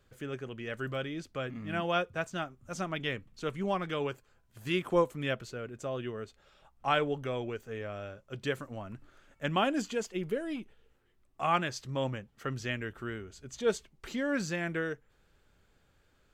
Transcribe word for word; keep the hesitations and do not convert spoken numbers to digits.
I feel like it'll be everybody's, but mm. you know what? That's not that's not my game. So if you want to go with the quote from the episode, it's all yours. I will go with a uh, a different one. And mine is just a very honest moment from Xander Cruz. It's just pure Xander